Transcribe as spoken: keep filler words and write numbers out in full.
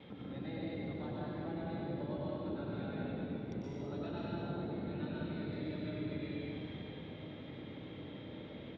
मैंने समाचार के बारे में बहुत बहुत बता दिया है। तो अगर आपको वीडियो देखना चाहिए